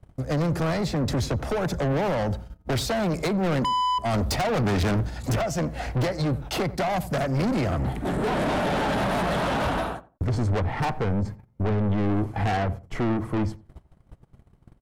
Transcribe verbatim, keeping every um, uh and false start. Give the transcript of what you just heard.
an inclination to support a world where saying ignorant on television doesn't get you kicked off that medium. This is what happens when you have true free speech.